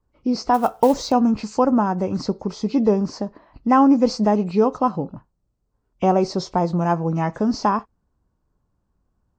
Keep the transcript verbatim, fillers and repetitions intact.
e estava oficialmente formada em seu curso de dança na Universidade de Oklahoma. Ela e seus pais moravam em Arkansas.